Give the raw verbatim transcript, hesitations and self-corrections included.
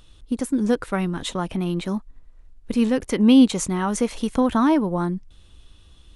He doesn't look very much like an angel, but he looked at me just now as if he thought I were one.